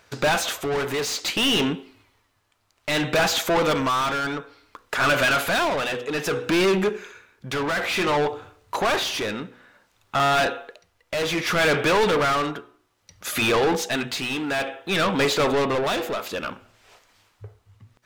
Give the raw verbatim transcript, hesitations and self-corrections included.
best for this team and best for the modern kind of N F L. And, it, and it's a big directional question uh, as you try to build around Fields and a team that, you know, may still have a little bit of life left in them.